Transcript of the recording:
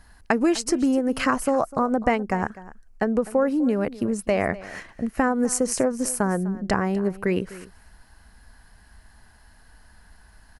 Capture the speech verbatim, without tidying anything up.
I wished to be in the castle on the Benga, and before he knew it, he was there, and found the sister of the sun dying of grief.